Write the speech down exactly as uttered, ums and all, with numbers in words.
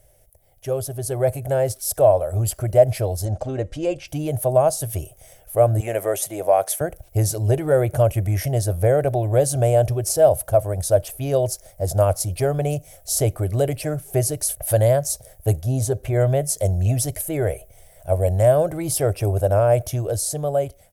Joseph is a recognized scholar whose credentials include a P H D in philosophy from the University of Oxford. His literary contribution is a veritable resume unto itself, covering such fields as Nazi Germany, sacred literature, physics, finance, the Giza pyramids, and music theory. A renowned researcher with an eye to assimilate